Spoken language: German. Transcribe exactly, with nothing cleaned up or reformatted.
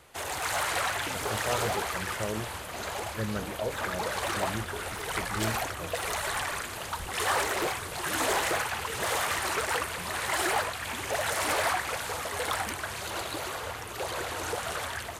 Das Verfahren wird anschaulich, wenn man die Aufgabe als analytisches Problem aufsetzt.